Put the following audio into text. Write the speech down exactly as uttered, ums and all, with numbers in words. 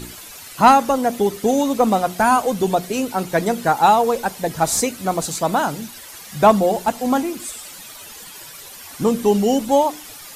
Habang natutulog ang mga tao, dumating ang kanyang kaaway at naghasik na masasamang damo at umalis. Nung tumubo